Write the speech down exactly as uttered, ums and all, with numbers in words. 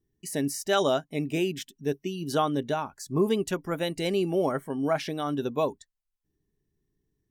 and Stella engaged the thieves on the docks, moving to prevent any more from rushing onto the boat.